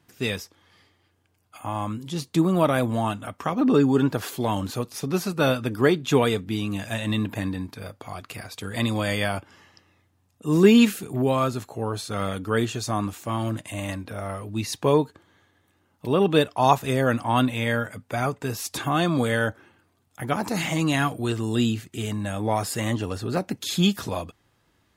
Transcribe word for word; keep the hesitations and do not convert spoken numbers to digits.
this. Um, just doing what I want, I probably wouldn't have flown. So, so this is the, the great joy of being a, an independent uh, podcaster. Anyway, uh, Leaf was, of course, uh, gracious on the phone, and uh, we spoke a little bit off air and on air about this time where I got to hang out with Leaf in uh, Los Angeles. It was at the Key Club.